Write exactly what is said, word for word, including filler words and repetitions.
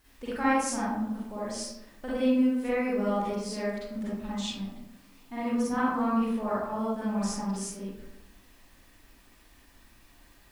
They cried some, of course, but they knew very well they deserved the punishment, and it was not long before all of them were sound asleep.